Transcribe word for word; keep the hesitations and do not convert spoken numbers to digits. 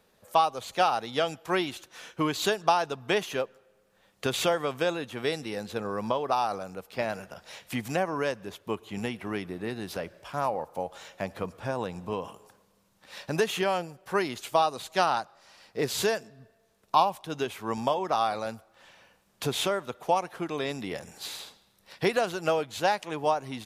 Father Scott, a young priest who was sent by the bishop to serve a village of Indians in a remote island of Canada. If you've never read this book, you need to read it. It is a powerful and compelling book. And this young priest, Father Scott, is sent off to this remote island to serve the Quatacoodle Indians. He doesn't know exactly what he's